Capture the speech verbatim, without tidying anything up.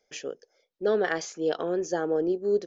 شد. نام اصلی آن زمانی بود